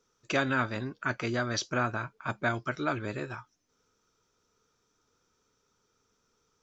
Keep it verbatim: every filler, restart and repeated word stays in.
Que anaven aquella vesprada a peu per l'Albereda.